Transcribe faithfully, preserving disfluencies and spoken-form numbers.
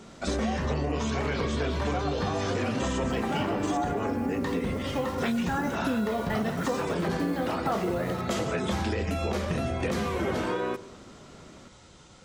Como los guerreros del pueblo eran sometidos cruelmente. La figura sobre el clérigo del templo.